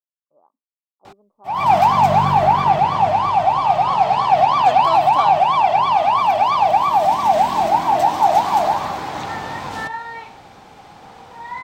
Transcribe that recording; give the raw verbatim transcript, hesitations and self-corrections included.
Yeah. I even tried.